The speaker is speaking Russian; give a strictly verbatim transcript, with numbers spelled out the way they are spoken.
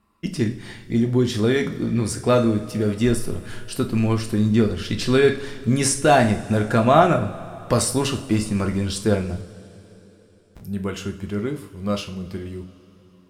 И любой человек, ну, закладывает тебя в детство, что ты можешь, что не делаешь. И человек не станет наркоманом, послушав песни Моргенштерна. Небольшой перерыв в нашем интервью.